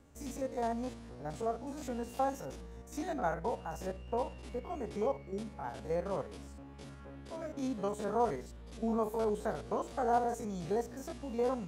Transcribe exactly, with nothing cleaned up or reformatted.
diecisiete años, lanzó acusaciones falsas. Sin embargo, aceptó que cometió un par de errores. Cometí dos errores. Uno fue usar dos palabras en inglés que se pudieron